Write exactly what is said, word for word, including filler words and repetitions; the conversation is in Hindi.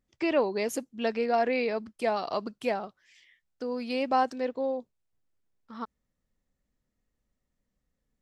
के रहोगे, ऐसे लगेगा अरे अब क्या अब क्या। तो ये बात मेरे को। हाँ